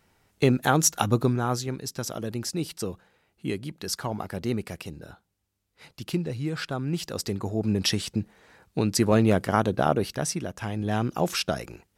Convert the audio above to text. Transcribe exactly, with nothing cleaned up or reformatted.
Im Ernst-Abbe-Gymnasium ist das allerdings nicht so. Hier gibt es kaum Akademikerkinder. Die Kinder hier stammen nicht aus den gehobenen Schichten und sie wollen ja gerade dadurch, dass sie Latein lernen, aufsteigen.